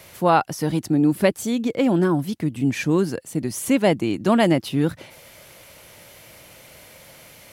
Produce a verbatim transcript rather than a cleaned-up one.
Parfois, ce rythme nous fatigue et on a envie que d'une chose, c'est de s'évader dans la nature.